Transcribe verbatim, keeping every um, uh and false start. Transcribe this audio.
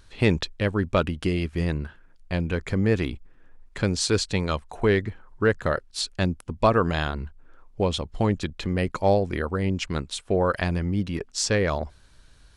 Hint, everybody gave in, and a committee consisting of Quigg, Rickarts, and the butterman was appointed to make all the arrangements for an immediate sale.